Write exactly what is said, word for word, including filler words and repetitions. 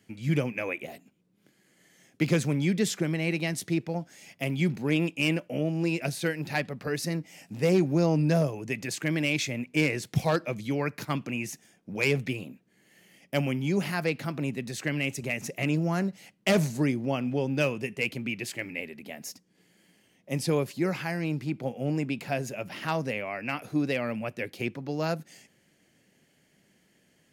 You don't know it yet. Because when you discriminate against people and you bring in only a certain type of person, they will know that discrimination is part of your company's way of being. And when you have a company that discriminates against anyone, everyone will know that they can be discriminated against. And so if you're hiring people only because of how they are, not who they are and what they're capable of,